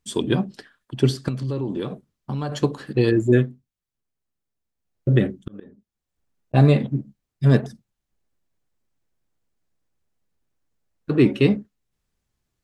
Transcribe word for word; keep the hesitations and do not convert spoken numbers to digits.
oluyor. Bu tür sıkıntılar oluyor. Ama çok e, ze- tabii, tabii. Yani evet, tabii ki.